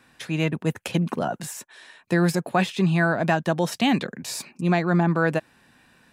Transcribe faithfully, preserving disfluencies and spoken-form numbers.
treated with kid gloves. There was a question here about double standards. You might remember that